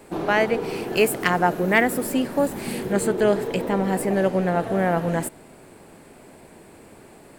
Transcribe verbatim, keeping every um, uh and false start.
padres es a vacunar a sus hijos. Nosotros estamos haciéndolo con una vacuna, una vacuna